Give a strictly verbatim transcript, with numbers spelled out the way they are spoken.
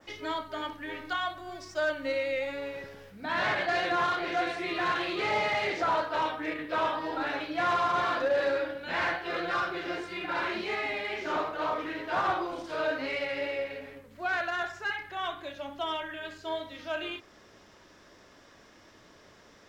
Je n'entends plus le tambour sonner. Maintenant que je suis marié, j'entends plus le tambour marignade. Maintenant que je suis marié, j'entends plus le tambour sonner. Voilà cinq ans que j'entends le son du joli